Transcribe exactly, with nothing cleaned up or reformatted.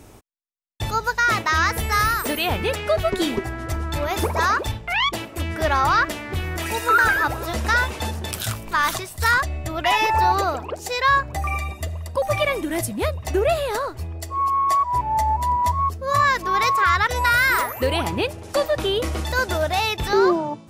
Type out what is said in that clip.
꼬부가 나왔어. 노래하는 꼬부기. 뭐했어? 부끄러워? 꼬부가 밥 줄까? 맛있어? 노래해줘. 싫어? 꼬부기랑 놀아주면 노래해요. 우와, 노래 잘한다. 노래하는 꼬부기. 또 노래해줘.